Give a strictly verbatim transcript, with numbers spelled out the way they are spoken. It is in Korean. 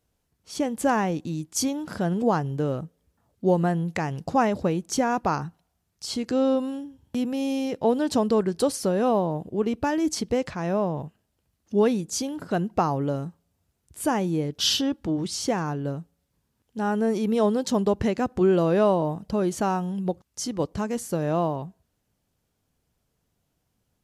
现在已经很晚了，我们赶快回家吧。 지금 이미 어느 정도 늦었어요. 우리 빨리 집에 가요. 我已经很饱了，再也吃不下了。 나는 이미 어느 정도 배가 불러요. 더 이상 먹지 못하겠어요.